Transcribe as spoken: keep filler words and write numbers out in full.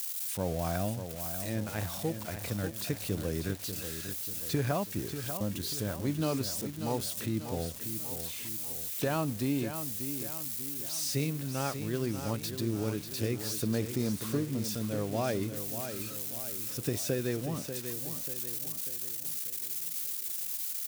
for a while, for a while and I hope and I can I articulate, it articulate it to help you to help understand. You. We've noticed that most people, down deep, seem to not really want to do what it takes to make the improvements in their life that they say they want.